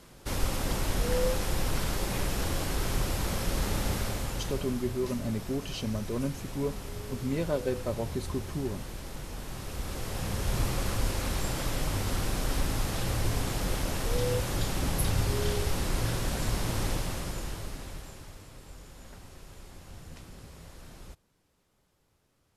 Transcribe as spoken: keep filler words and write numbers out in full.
Zur Ausstattung gehören eine gotische Madonnenfigur und mehrere barocke Skulpturen.